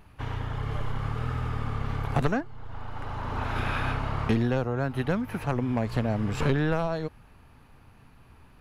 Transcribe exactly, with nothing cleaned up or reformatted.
Adı ne? İlla rolantide mi tutalım makinemiz? İlla yok.